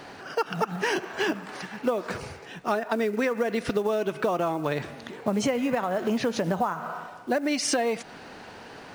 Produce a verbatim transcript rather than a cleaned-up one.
Look, I, I mean, we are ready for the word of God, aren't we? 我们现在预备好了领受神的话。Let me say